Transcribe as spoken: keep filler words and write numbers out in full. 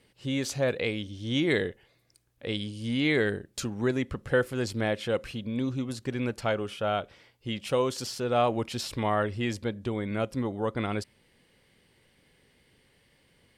He has had a year, a year to really prepare for this matchup. He knew he was getting the title shot. He chose to sit out, which is smart. He has been doing nothing but working on his